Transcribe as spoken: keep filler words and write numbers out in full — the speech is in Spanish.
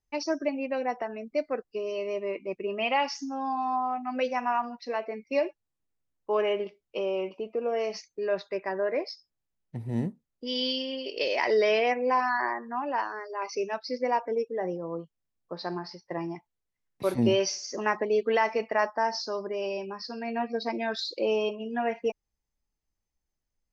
Me ha sorprendido gratamente porque de, de primeras no, no me llamaba mucho la atención por el, el título es Los pecadores Ujú. y eh, al leer la, ¿no? la, la sinopsis de la película digo, uy, cosa más extraña, porque es una película que trata sobre más o menos los años eh, mil novecientos